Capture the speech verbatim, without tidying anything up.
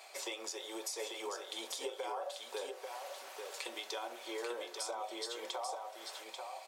things that you would say that you are geeky about that can be done here in Southeast Utah?